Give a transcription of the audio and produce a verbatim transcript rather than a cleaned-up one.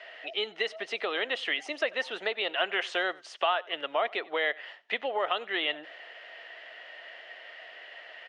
In this particular industry, it seems like this was maybe an underserved spot in the market where people were hungry and